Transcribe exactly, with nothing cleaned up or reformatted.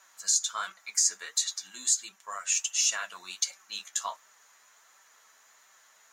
this time exhibit the loosely brushed, shadowy technique top.